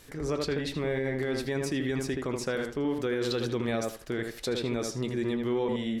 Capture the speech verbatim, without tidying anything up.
Zaczęliśmy grać więcej i więcej koncertów, dojeżdżać do miast, w których wcześniej nas nigdy nie było i